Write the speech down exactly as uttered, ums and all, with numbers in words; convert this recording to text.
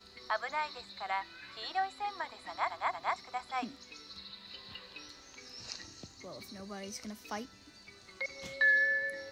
危ないですから黄色い線まで下がってください。 Well, if nobody's gonna fight